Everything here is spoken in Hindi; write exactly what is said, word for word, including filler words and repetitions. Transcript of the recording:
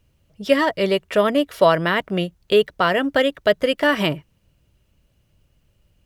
यह इलेक्ट्रॉनिक फ़ॉर्मेट में एक पारंपरिक पत्रिका हैं.